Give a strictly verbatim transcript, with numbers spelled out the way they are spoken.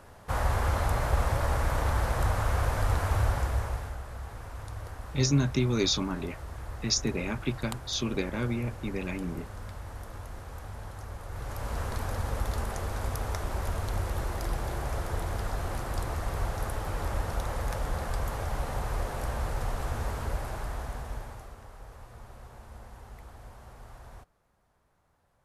Es nativo de Somalia, este de África, sur de Arabia y de la India.